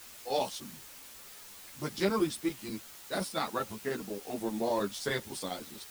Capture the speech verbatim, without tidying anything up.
awesome. But generally speaking, that's not replicatable over large sample sizes.